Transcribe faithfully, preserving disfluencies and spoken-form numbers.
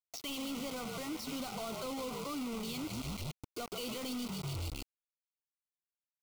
Same is a reference to the Auto Worker Union located in